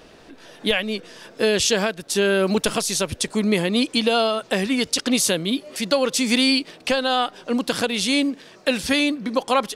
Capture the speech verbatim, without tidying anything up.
يعني شهادة متخصصة في التكوين المهني إلى أهلية تقني سامي. في دورة فيفري كان المتخرجين ألفين بمقاربة